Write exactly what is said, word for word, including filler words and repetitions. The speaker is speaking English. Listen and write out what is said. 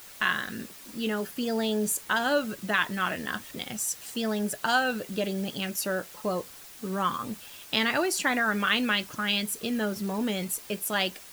um, you know, feelings of that not enoughness, feelings of getting the answer, quote, wrong. And I always try to remind my clients in those moments, it's like,